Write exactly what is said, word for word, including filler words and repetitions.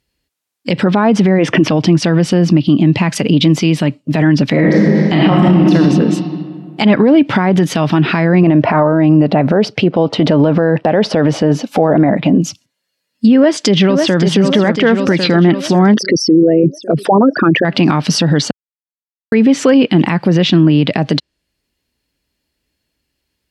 It provides various consulting services, making impacts at agencies like Veterans Affairs and Health and Human Services. And it really prides itself on hiring and empowering the diverse people to deliver better services for Americans. U S Digital U S Services Digital Director Digital of Procurement Digital Florence Kasule, a former contracting officer herself, previously an acquisition lead at the